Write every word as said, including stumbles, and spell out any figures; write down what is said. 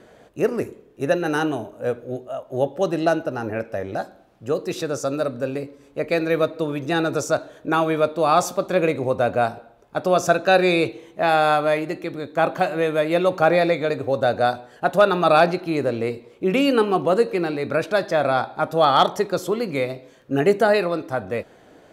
ಇರಲಿ, ಇದನ್ನು ನಾನು ಒಪ್ಪೋದಿಲ್ಲ ಅಂತ ನಾನು ಹೇಳ್ತಾ ಇಲ್ಲ. ಜ್ಯೋತಿಷ್ಯದ ಸಂದರ್ಭದಲ್ಲಿ, ಯಾಕೆಂದರೆ ಇವತ್ತು ವಿಜ್ಞಾನದ ಸ ನಾವು ಇವತ್ತು ಆಸ್ಪತ್ರೆಗಳಿಗೆ ಹೋದಾಗ ಅಥವಾ ಸರ್ಕಾರಿ ಇದಕ್ಕೆ ಕಾರ್ಖಾ ಎಲ್ಲೋ ಕಾರ್ಯಾಲಯಗಳಿಗೆ ಹೋದಾಗ ಅಥವಾ ನಮ್ಮ ರಾಜಕೀಯದಲ್ಲಿ ಇಡೀ ನಮ್ಮ ಬದುಕಿನಲ್ಲಿ ಭ್ರಷ್ಟಾಚಾರ ಅಥವಾ ಆರ್ಥಿಕ ಸುಲಿಗೆ ನಡೀತಾ ಇರುವಂಥದ್ದೇ.